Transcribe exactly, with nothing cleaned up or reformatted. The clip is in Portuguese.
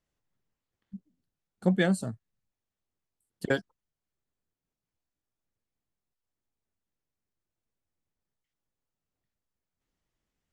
Compensa. Que-